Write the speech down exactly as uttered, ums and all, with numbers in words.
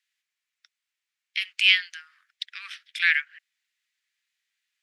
Entiendo. Uf, claro.